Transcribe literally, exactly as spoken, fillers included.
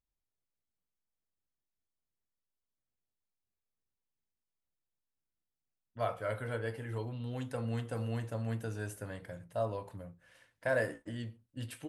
Bah, pior que eu já vi aquele jogo muita, muita, muita, muitas vezes também, cara. Tá louco, meu. Cara, e, e tipo,